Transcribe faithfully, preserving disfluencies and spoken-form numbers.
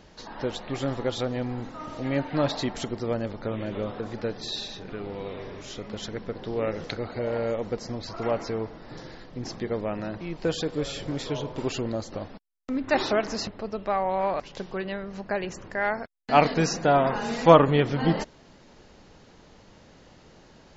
Też dużym wrażeniem umiejętności i przygotowania wokalnego. Widać było, że też repertuar trochę obecną sytuacją inspirowany i też jakoś myślę, że poruszył nas to. Mi też bardzo się podobało, szczególnie wokalistka. Artysta w formie wybitnej.